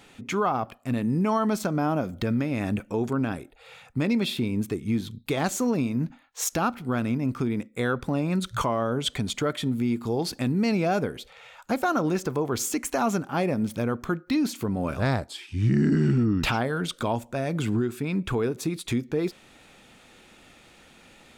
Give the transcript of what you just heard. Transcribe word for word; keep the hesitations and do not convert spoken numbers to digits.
dropped an enormous amount of demand overnight. Many machines that use gasoline stopped running, including airplanes, cars, construction vehicles, and many others. I found a list of over six thousand items that are produced from oil. That's huge. Tires, golf bags, roofing, toilet seats, toothpaste.